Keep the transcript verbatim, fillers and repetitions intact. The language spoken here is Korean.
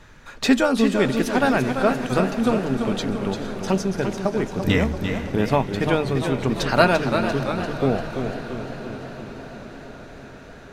최주환 선수가 이렇게 살아나니까 두산 팀성 선수도 지금 또 상승세를 타고 있거든요. 예, 예. 그래서 최주환 선수 좀 잘하라는 것 같고